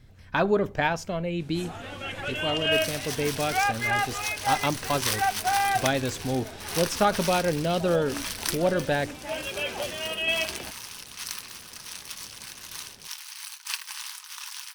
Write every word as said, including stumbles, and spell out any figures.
I would have passed on A B if I were the Tampa Bay Bucks, and I just, I, I'm puzzled by this move. Let's talk about another quarterback.